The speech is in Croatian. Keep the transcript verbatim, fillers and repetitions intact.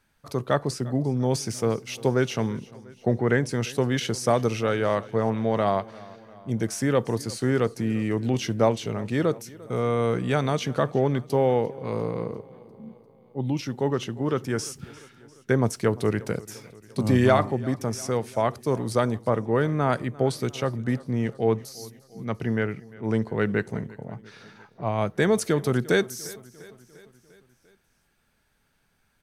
Kako se Google nosi sa što većom konkurencijom, što više sadržaja koje on mora indeksira, procesuirati i odlučiti da li će rangirati. Uh, jedan način kako oni to uh, odlučuju koga će gurati je tematski autoritet. To ti je jako bitan S E O faktor u zadnjih par godina i postoje čak bitniji od, na primjer, linkova i backlinkova. A tematski autoritet